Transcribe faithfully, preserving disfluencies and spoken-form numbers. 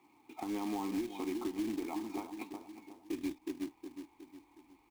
premièrement lieu sur les collines de l'Arsac et de